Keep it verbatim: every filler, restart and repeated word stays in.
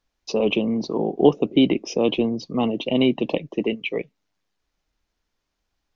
Surgeons or orthopedic surgeons manage any detected injury.